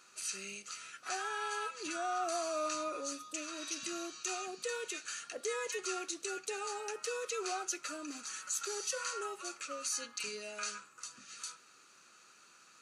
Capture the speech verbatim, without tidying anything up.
Say I'm yours. Do do do do do do. I do do do do do do. Do you want to come on? Scooch on over closer, dear.